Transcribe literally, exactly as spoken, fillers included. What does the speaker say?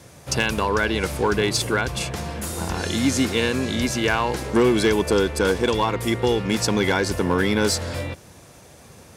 Ten already in a four-day stretch. Uh, easy in, easy out. Really was able to, to hit a lot of people, meet some of the guys at the marinas.